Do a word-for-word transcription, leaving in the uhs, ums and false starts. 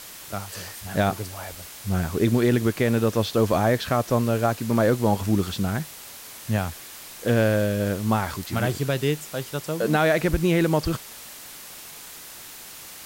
praten. Ja, ja. Moet ik het wel hebben. Nou ja, goed. Ik moet eerlijk bekennen dat als het over Ajax gaat, dan uh, raak je bij mij ook wel een gevoelige snaar. Ja. Uh, maar goed. Maar had je bij dit, had je dat ook? Uh, nou ja, ik heb het niet helemaal terug...